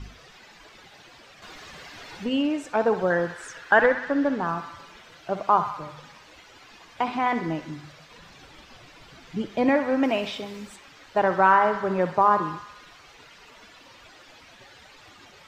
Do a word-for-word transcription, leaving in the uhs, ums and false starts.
These are the words uttered from the mouth of Offred, a handmaiden. The inner ruminations that arrive when your body